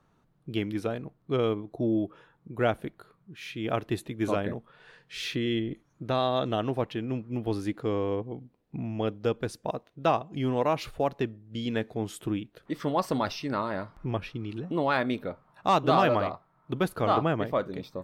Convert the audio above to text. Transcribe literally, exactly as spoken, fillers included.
game design-ul, uh, cu graphic și artistic design-ul. Okay. Și da, na, nu face, nu, nu pot să zic că mă dă pe spate. Da, e un oraș foarte bine construit. E frumoasă mașina aia. Mașinile? Nu, aia mică. Ah, The da, Mai da, Mai. Da. The best car, da, The Mai Mai. E foarte okay. mișto.